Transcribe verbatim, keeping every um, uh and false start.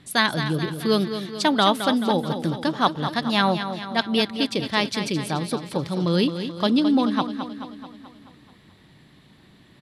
ra ở nhiều địa phương, trong đó phân bổ ở từng cấp học là khác nhau. Đặc biệt khi triển khai chương trình giáo dục phổ thông mới, có những môn học